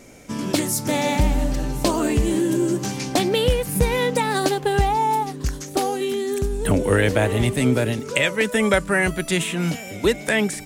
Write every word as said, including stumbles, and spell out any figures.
despair for you. Let me send down a prayer for you. Don't worry about anything but in everything by prayer and petition with thanksgiving.